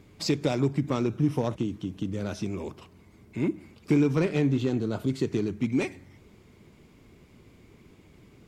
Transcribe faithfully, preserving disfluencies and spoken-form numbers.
c'est pas l'occupant le plus fort qui, qui, qui déracine l'autre. Hum? Que le vrai indigène de l'Afrique, c'était le pygmée.